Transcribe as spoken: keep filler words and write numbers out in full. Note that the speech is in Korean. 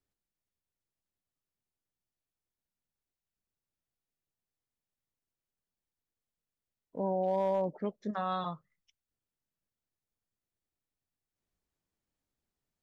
어, 그렇구나.